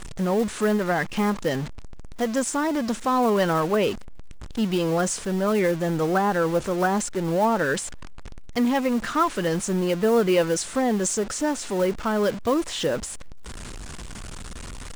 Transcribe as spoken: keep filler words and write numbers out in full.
an old friend of our captain, had decided to follow in our wake, he being less familiar than the latter with Alaskan waters, and having confidence in the ability of his friend to successfully pilot both ships.